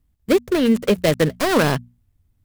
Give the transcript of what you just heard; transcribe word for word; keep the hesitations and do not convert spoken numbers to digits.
This means if there's an error,